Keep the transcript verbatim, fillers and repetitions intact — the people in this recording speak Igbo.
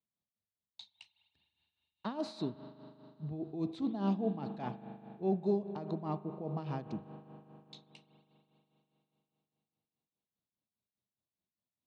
ASUU bụ otu na-ahụ maka ogo agụmakwụkwọ mahadum.